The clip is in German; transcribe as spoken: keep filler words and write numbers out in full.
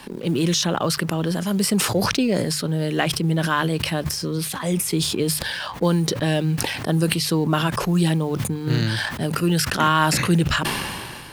im Edelstahl ausgebaut ist, einfach ein bisschen fruchtiger ist, so eine leichte Mineralik hat, so salzig ist und ähm, dann wirklich so Maracuja-Noten, mhm. äh, grünes Gras, grüne Pappe.